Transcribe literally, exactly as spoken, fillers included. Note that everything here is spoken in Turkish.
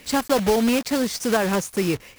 Çafla boğmaya çalıştılar hastayı.